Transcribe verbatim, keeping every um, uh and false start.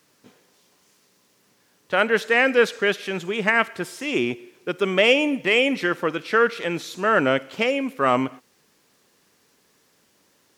To understand this, Christians, we have to see that the main danger for the church in Smyrna came from